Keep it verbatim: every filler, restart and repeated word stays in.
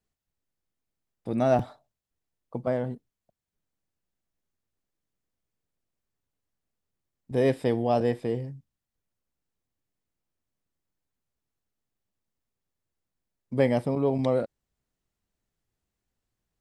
Pues nada, compañero, D F, buah, D F. Venga, hacemos luego un...